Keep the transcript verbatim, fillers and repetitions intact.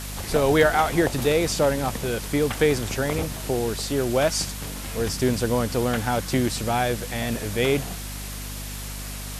So we are out here today starting off the field phase of training for SERE West, where the students are going to learn how to survive and evade